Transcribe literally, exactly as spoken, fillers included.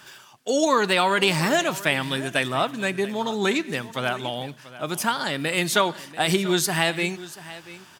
Or they already had a family that they loved and they didn't want to leave them for that long of a time. And so uh, he was having